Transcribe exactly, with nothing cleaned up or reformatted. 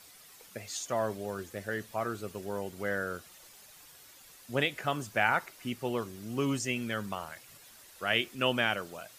the Star Wars, the Harry Potters of the world, where when it comes back, people are losing their mind, right? No matter what.